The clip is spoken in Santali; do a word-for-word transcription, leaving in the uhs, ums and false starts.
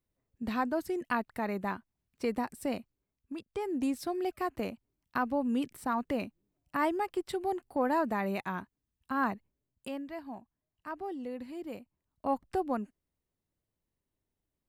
ᱫᱷᱟᱫᱚᱥᱤᱧ ᱟᱴᱠᱟᱨ ᱮᱫᱟ ᱪᱮᱫᱟᱜ ᱥᱮ ᱢᱤᱫᱴᱟᱝ ᱫᱤᱥᱚᱢ ᱞᱮᱠᱟᱛᱮ ᱟᱵᱚ ᱢᱤᱫ ᱥᱟᱶᱛᱮ ᱟᱭᱢᱟ ᱠᱤᱪᱷᱩ ᱵᱚᱱ ᱠᱚᱨᱟᱣ ᱫᱟᱲᱮᱭᱟᱜᱼᱟ ᱟᱨ ᱮᱱᱨᱮᱦᱚᱸ ᱟᱵᱚ ᱞᱟᱹᱲᱦᱟᱹᱭ ᱨᱮ ᱚᱠᱛᱚ ᱵᱚᱱ